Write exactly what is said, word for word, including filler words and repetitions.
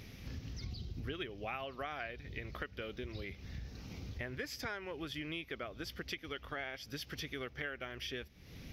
really a wild ride in crypto, didn't we? And this time what was unique about this particular crash, this particular paradigm shift,